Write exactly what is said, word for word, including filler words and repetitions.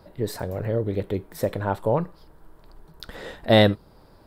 Just hang on here, we get the second half going. Um,